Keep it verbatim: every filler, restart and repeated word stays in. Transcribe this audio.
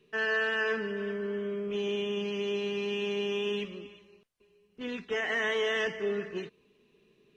ميم تلك آيات الكتاب